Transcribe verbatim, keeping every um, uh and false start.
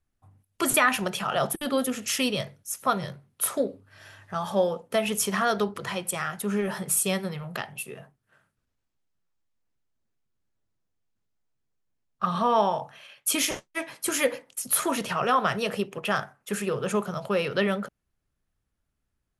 不加什么调料，最多就是吃一点，放点醋，然后但是其他的都不太加，就是很鲜的那种感觉。然后其实就是醋是调料嘛，你也可以不蘸，就是有的时候可能会有的人可